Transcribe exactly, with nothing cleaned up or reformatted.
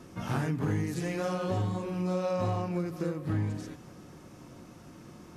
I'm breezing along, along with the breeze.